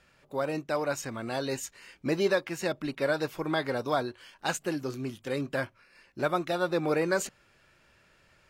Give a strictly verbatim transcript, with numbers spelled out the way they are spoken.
cuarenta horas semanales, medida que se aplicará de forma gradual hasta el dos mil treinta. La bancada de Morena